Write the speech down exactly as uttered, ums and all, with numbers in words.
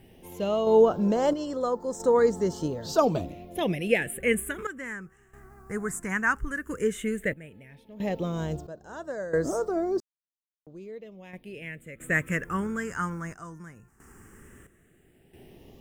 So many local stories this year. So many. So many, yes. And some of them, they were standout political issues that made national headlines, but others, others, weird and wacky antics that could only, only, only